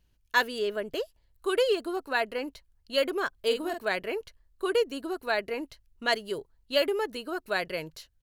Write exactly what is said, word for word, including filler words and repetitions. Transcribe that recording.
అవి ఏవంటే కుడి ఎగువ క్వాడ్రంట్, ఎడమ ఎగువ క్వాడ్రంట్, కుడి దిగువ క్వాడ్రంట్ మరియు ఎడమ దిగువ క్వాడ్రంట్.